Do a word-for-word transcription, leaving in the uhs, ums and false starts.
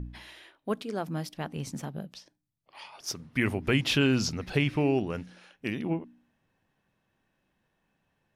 What do you love most about the eastern suburbs? Oh, it's the beautiful beaches and the people, and it,